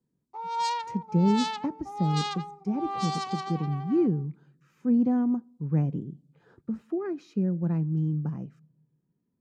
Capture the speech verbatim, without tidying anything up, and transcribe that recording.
Today's episode is dedicated to getting you freedom ready. Before I share what I mean by